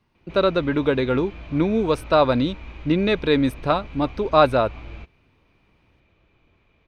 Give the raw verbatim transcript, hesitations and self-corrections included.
ನಂತರದ ಬಿಡುಗಡೆಗಳು ನುವ್ವು ವಸ್ತಾವನಿ, ನಿನ್ನೆ ಪ್ರೇಮಿಸ್ಥ ಮತ್ತು ಆಜಾದ್.